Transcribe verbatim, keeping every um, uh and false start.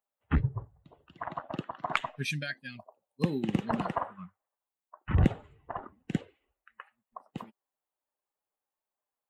Push him back down. Whoa, hold on, hold on.